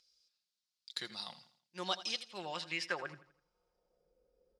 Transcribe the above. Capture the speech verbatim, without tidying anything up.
København. Nummer et på vores liste over de